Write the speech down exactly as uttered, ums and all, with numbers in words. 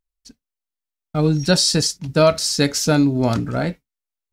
I will just say dot section one, right?